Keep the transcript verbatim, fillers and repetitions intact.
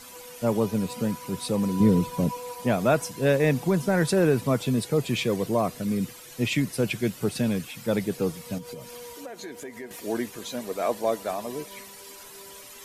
that wasn't a strength for so many years. But yeah, that's uh, and Quinn Snyder said as much in his coach's show with Locke. I mean, they shoot such a good percentage. You got to get those attempts up. Imagine if they get forty percent without Bogdanovich.